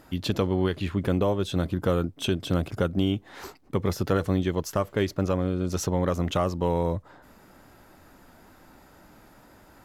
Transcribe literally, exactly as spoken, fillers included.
I czy to był jakiś weekendowy, czy na kilka, czy, czy na kilka dni, po prostu telefon idzie w odstawkę i spędzamy ze sobą razem czas, bo